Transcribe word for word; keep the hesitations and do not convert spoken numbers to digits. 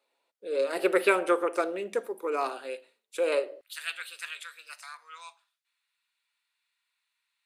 eh, anche perché è un gioco talmente popolare, cioè credo che tra i giochi da tavolo